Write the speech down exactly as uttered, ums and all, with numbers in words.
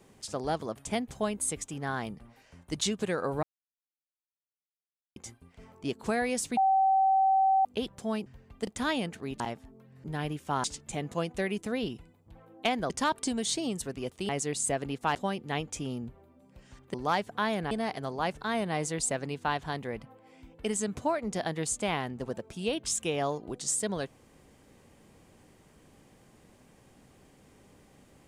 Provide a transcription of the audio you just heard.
reached a level of ten point six nine. The Jupiter arrived. The Aquarius reached eight point. The Giant reached ninety-five, ten point three three. And the top two machines were the Athenizer seventy-five point one nine. The Life Ionizer and the Life Ionizer seventy-five hundred. It is important to understand that with a pH scale, which is similar